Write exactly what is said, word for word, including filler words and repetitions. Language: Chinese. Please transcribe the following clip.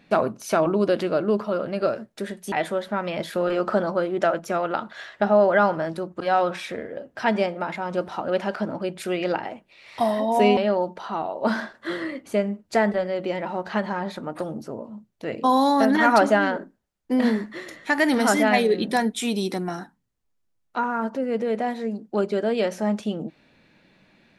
小小路的这个路口有那个就是来说上面说有可能会遇到郊狼，然后让我们就不要是看见马上就跑，因为他可能会追来，所以没哦有跑，先站在那边，然后看他什么动作。对，哦，但是他好那就是，像嗯，他跟你们他好是还有一像段距离的吗？啊，对对对，但是我觉得也算挺